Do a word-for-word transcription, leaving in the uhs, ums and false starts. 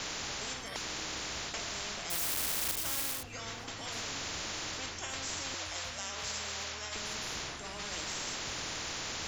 Lee Name as Kim Yong-un, Lee Kang-soo, and Lau Soo-lang, Doris.